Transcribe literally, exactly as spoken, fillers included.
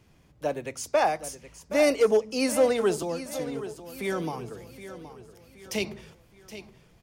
that it expects, that it expects then it will easily resort to fear-mongering. Take, take